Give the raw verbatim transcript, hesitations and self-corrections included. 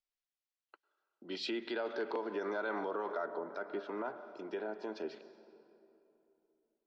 Bizirik irauteko jendearen borroka kontakizunak interesatzen zaizkit.